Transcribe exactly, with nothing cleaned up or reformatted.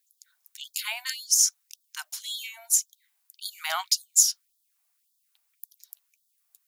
volcanoes, the plains, and mountains.